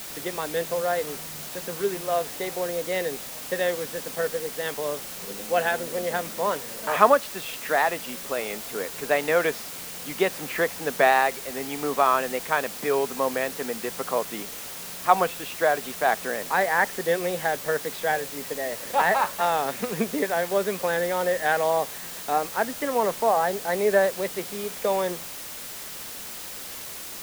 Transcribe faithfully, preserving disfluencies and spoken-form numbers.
to get my mental right and just to really love skateboarding again. And today was just a perfect example of what happens when you're having fun. How much does strategy play into it? Because I notice you get some tricks in the bag and then you move on and they kind of build momentum and difficulty. How much does strategy factor in? I accidentally had perfect strategy today. I, uh, dude, I wasn't planning on it at all. Um, I just didn't want to fall. I, I knew that with the heat going